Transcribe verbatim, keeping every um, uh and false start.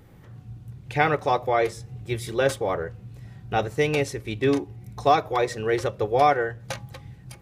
Counterclockwise gives you less water. Now the thing is, if you do clockwise and raise up the water,